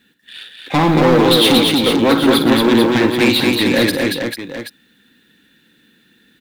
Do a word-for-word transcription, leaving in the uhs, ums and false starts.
Palm oil was cheap, but workers on Royal plantations did extra.